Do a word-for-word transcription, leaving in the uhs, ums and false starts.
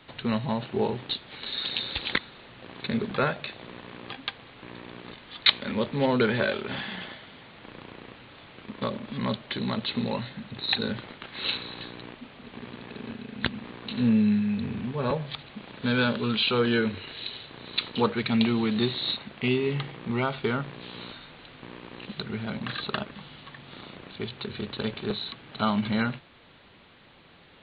two and a half volts. Can go back. And what more do we have? Well, not too much more. It's uh, mm, well, maybe I will show you what we can do with this A graph here that we have inside. If we take this down here,